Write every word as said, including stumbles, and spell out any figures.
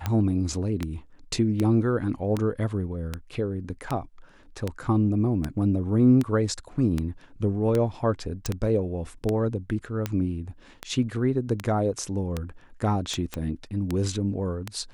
Helming's lady, two younger and older everywhere, carried the cup, till come the moment when the ring-graced queen, the royal-hearted, to Beowulf bore the beaker of mead. She greeted the Geat's lord, God she thanked, in wisdom words,